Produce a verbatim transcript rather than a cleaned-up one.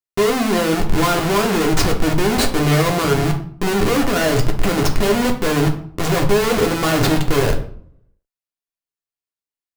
William while wandering to produce the narrow money, and improvised because his claim with them is the horn in the miser's bed.